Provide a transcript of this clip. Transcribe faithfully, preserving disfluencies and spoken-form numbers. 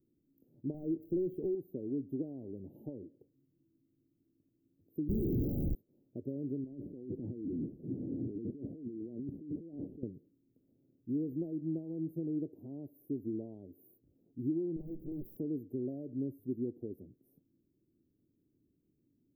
My flesh also will dwell in hope. For you, abandon my soul to Hades, let your Holy One see corruption. You have made known to me the paths of life. You will make me full of gladness with your presence.